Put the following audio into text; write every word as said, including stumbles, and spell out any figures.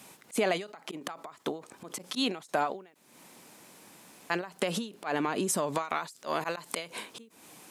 siellä jotakin tapahtuu, mutta se kiinnostaa unen. Hän lähtee hiippailemaan isoon varastoon, hän lähtee